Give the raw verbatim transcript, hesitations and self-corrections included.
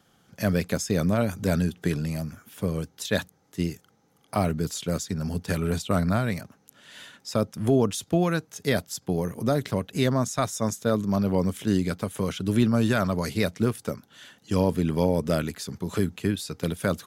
en vecka senare den utbildningen för trettio arbetslösa inom hotell- och restaurangnäringen. Så att vårdspåret är ett spår, och där är klart, är man S A S-anställd, man är van att flyga, ta för sig, då vill man ju gärna vara i hetluften. Jag vill vara där liksom på sjukhuset eller fält